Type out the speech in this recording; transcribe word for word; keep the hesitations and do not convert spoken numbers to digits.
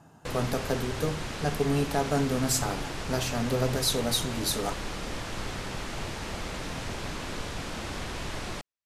Quanto accaduto, la comunità abbandona Sal, lasciandola da sola sull'isola.